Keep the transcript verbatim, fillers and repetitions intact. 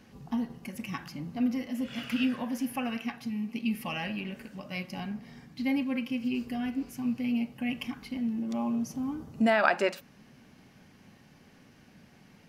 I don't think as a captain. I mean, as a, you obviously follow the captain that you follow. You look at what they've done. Did anybody give you guidance on being a great captain and the role and so on? No, I did